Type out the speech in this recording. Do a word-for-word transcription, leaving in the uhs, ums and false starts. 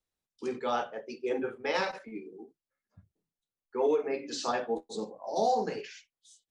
we've got at the end of Matthew, go and make disciples of all nations.